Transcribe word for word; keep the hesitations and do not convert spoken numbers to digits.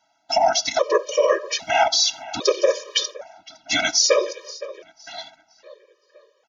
Parse the upper part, maps to the left. Unit cell.